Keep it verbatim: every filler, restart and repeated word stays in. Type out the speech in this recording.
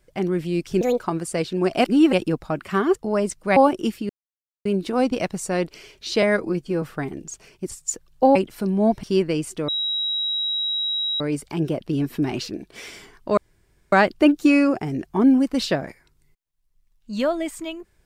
and review Kindling Conversation wherever you get your podcast. Always great. Or if you enjoy the episode, share it with your friends. It's always great for more people to hear these stories and get the information. All right, thank you, and on with the show. You're listening